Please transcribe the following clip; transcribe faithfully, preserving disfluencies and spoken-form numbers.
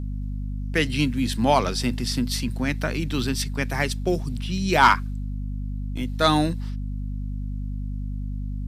pedindo esmolas entre cento e cinquenta e duzentos e cinquenta reais por dia. Então,